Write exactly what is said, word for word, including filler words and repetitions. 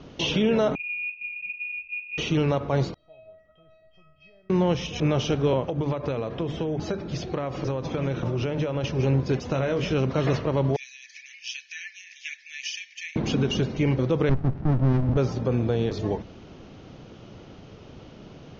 Silna, silna państwowość. Codzienność naszego obywatela. To są setki spraw załatwianych w urzędzie, a nasi urzędnicy starają się, żeby każda sprawa była i przede wszystkim w dobrej, bez zbędnej zwłoki.